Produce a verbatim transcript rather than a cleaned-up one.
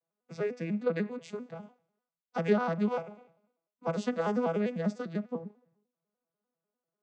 అయితే ఇంట్లోనే కూర్చుంటా. అది ఆదివారం. మరుసటి ఆదివారం ఏం చేస్తా చెప్పు?